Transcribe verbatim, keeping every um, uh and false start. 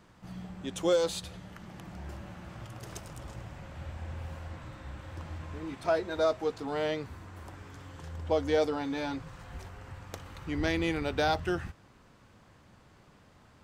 You twist, and you tighten it up with the ring, plug the other end in. You may need an adapter.